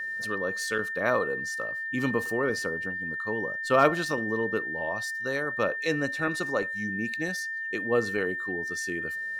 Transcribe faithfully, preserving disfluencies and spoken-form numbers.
were like surfed out and stuff, even before they started drinking the cola. So I was just a little bit lost there. But in the terms of like uniqueness, it was very cool to see the